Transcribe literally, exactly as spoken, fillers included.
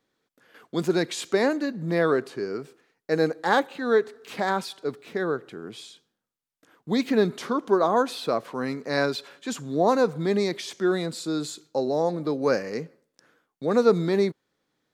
With an expanded narrative and an accurate cast of characters, we can interpret our suffering as just one of many experiences along the way, one of the many